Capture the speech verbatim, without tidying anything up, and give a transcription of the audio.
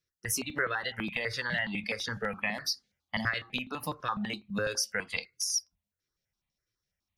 The city provided recreational and educational programs and hired people for public works projects.